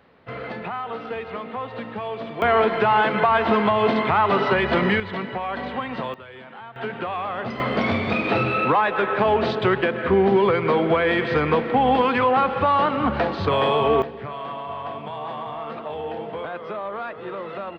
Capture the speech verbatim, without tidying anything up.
Palisades from coast to coast, where a dime buys the most. Palisades amusement park swings all day and after dark. Ride the coaster, get cool in the waves in the pool. You'll have fun, so come on over. That's all right, you little dumb